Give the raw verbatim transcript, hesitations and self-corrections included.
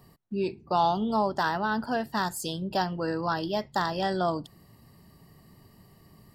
粵港澳大灣區發展更會為「一帶一路」